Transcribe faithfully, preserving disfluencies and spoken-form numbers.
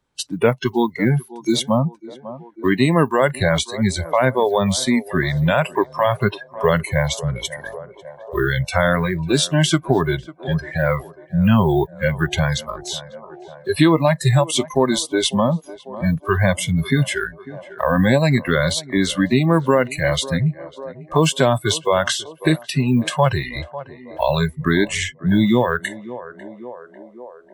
Deductible gift this month? Redeemer Broadcasting is a five oh one c three not-for-profit broadcast ministry. We're entirely listener-supported and have no advertisements. If you would like to help support us this month, and perhaps in the future, our mailing address is Redeemer Broadcasting, Post Office Box fifteen twenty, Olive Bridge, New York,